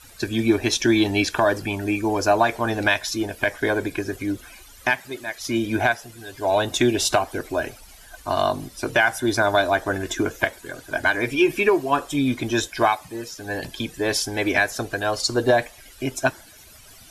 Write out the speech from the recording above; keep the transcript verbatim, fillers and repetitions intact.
of Yu-Gi-Oh! History and these cards being legal is I like running the Max C and Effect Failure because if you activate Max C, you have something to draw into to stop their play. Um, so that's the reason I like running the two Effect Failure for that matter. If you, if you don't want to, you can just drop this and then keep this and maybe add something else to the deck. It's up